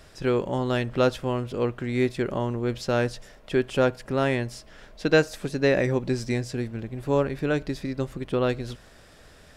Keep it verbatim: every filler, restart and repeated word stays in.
through online platforms or create your own websites to attract clients. So that's for today. I hope this is the answer you've been looking for. If you like this video, don't forget to like it.